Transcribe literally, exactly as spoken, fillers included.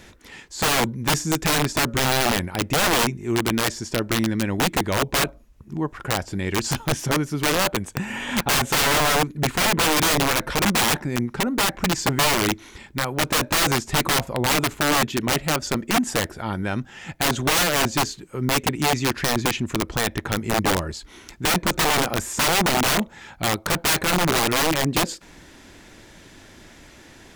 So this is the time to start bringing them in. Ideally, it would have been nice to start bringing them in a week ago, but we're procrastinators, so, so this is what happens. Uh, so uh, before you bring it in, you want to cut them back, and cut them back pretty severely. Now, what that does is take off a lot of the foliage. It might have some insects on them, as well as just make it easier transition for the plant to come indoors. Then put them in a sunny window, uh, cut back on the watering, and just